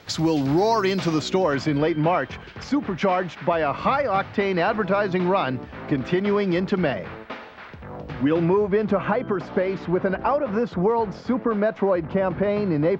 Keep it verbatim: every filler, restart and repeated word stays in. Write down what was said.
will roar into the stores in late March, supercharged by a high-octane advertising run continuing into May. We'll move into hyperspace with an out-of-this-world Super Metroid campaign in April.